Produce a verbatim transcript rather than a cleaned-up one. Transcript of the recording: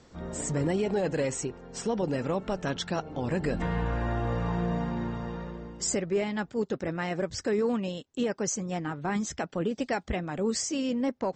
Sve na jednoj adresi slobodna evropa tačka org. Srbija je na putu prema Evropskoj uniji, iako se njena vanjska politika prema Rusiji ne poklanja